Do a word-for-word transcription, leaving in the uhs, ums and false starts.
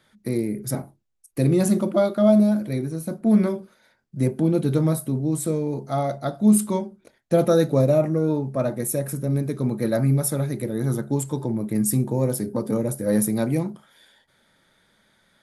Eh, o sea, terminas en Copacabana, regresas a Puno, de Puno te tomas tu buzo a, a Cusco, trata de cuadrarlo para que sea exactamente como que las mismas horas de que regresas a Cusco, como que en cinco horas, en cuatro horas te vayas en avión.